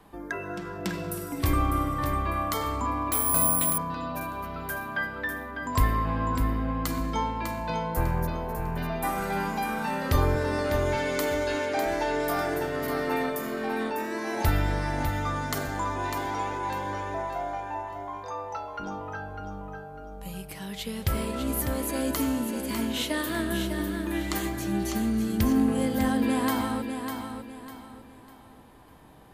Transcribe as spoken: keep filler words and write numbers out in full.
这杯坐在地毯上，听听音乐，聊聊